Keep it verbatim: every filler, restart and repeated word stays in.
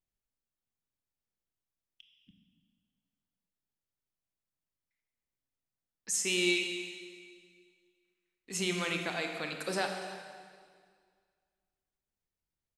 Sí, sí, marica, icónico. O sea,